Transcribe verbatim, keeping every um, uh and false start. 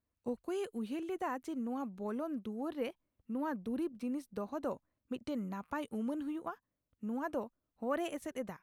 ᱚᱠᱚᱭᱮ ᱩᱭᱦᱟᱹᱨ ᱞᱮᱫᱟ ᱡᱮ ᱱᱚᱶᱟ ᱵᱚᱞᱚᱱ ᱫᱩᱣᱟᱹᱨ ᱨᱮ ᱱᱚᱶᱟ ᱫᱩᱨᱤᱵ ᱡᱤᱱᱤᱥ ᱫᱚᱦᱚ ᱫᱚ ᱢᱤᱫᱴᱟᱝ ᱱᱟᱯᱟᱭ ᱩᱢᱟᱹᱱ ᱦᱩᱭᱩᱜᱼᱟ ? ᱱᱚᱶᱟ ᱫᱚ ᱦᱚᱨᱼᱮ ᱮᱥᱮᱫ ᱮᱫᱟ ᱾